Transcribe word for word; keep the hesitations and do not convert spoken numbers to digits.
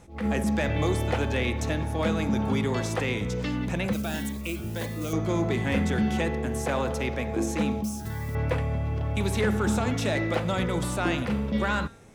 I'd spent most of the day tinfoiling the Guidor stage, pinning the band's eight-bit logo behind your kit and sellotaping the seams. He was here for soundcheck, but now no sign. Grant